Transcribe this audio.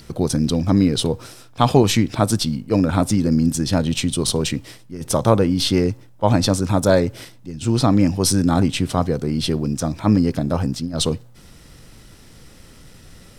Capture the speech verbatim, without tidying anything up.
过程中，他们也说他后续他自己用了他自己的名字下去去做搜寻，也找到了一些包含像是他在脸书上面或是哪里去发表的一些文章，他们也感到很惊讶，说